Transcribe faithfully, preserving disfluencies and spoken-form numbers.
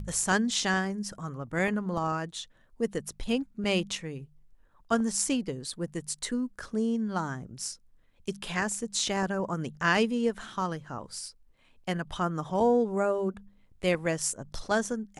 The sun shines on Laburnum Lodge with its pink May tree, on the cedars with its two clean limes. It casts its shadow on the ivy of Holly House, and upon the whole road there rests a pleasant